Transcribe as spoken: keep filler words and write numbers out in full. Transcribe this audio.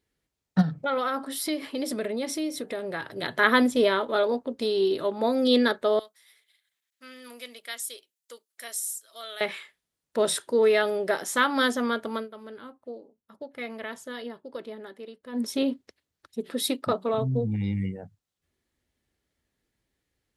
Kalau aku sih, ini sebenarnya sih sudah nggak nggak tahan sih ya, walaupun aku diomongin atau hmm, mungkin dikasih tugas oleh bosku yang nggak sama sama teman-teman aku. Aku kayak ngerasa, ya aku kok dianaktirikan sih. Gitu sih kok kalau aku. Hmm, iya, iya, iya.